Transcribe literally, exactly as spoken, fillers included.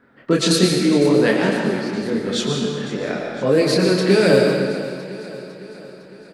But just think if you're one of their athletes and you're gonna go swimming. Yeah. Well, they said it's good.